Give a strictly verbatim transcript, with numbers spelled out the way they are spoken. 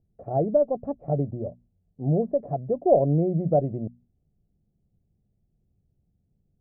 ଖାଇବା କଥା ଛାଡ଼ି ଦିଅ, ମୁଁ ସେ ଖାଦ୍ୟକୁ ଅନେଇ ବି ପାରିବିନି।